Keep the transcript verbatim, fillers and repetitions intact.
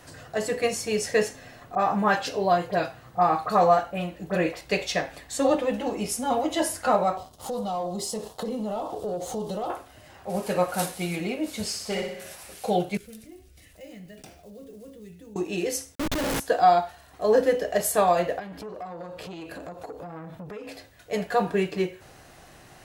As you can see, it has a much lighter uh, color and great texture. So what we do is now we just cover for now with a clean wrap or food wrap, whatever country you live in, just uh, called differently. And what, what we do is just uh, let it aside until our cake uh, uh, baked and completely